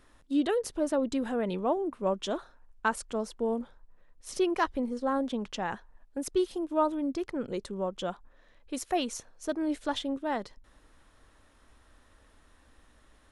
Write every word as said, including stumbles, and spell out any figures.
"You don't suppose I would do her any wrong, Roger?" asked Osborne, sitting up in his lounging chair and speaking rather indignantly to Roger, his face suddenly flushing red.